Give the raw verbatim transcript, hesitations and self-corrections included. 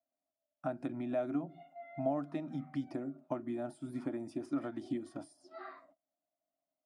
Ante el milagro, Morten y Peter olvidan sus diferencias religiosas.